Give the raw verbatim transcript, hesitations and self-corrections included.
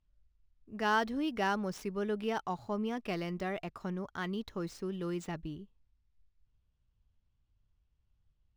গা ধুই গা মচিবলগীয়া অসমীয়া কেলেণ্ডাৰ এখনো আনি থৈছো লৈ যাবি